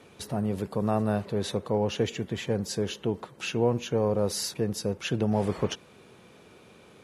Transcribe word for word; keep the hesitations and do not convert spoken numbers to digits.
Zostanie wykonane, to jest około sześć tysięcy sztuk przyłączy oraz pięćset przydomowych oczek.